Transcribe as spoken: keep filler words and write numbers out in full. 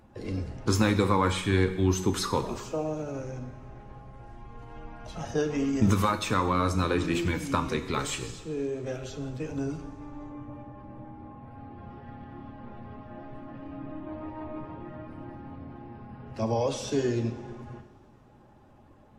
Znajdowała się u stóp schodów. Dwa ciała znaleźliśmy w tamtej klasie.